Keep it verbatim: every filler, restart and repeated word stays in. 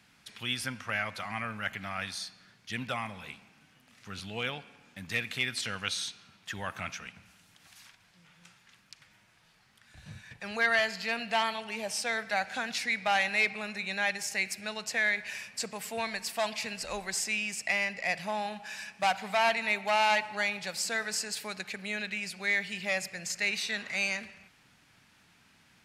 Pleased and proud to honor and recognize Jim Donnelly for his loyal and dedicated service to our country. And whereas Jim Donnelly has served our country by enabling the United States military to perform its functions overseas and at home, by providing a wide range of services for the communities where he has been stationed, and